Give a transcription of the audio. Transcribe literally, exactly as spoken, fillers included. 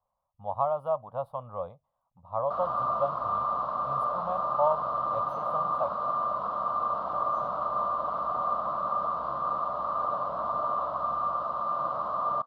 মহাৰাজা বুধাচন্দ্ৰই ভাৰতত যোগদান কৰি ইনষ্ট্ৰুমেণ্ট অৱ এক্সেছন স্বাক্ষৰ